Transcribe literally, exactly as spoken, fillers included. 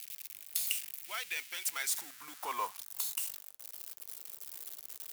Why dem paint my school blue color?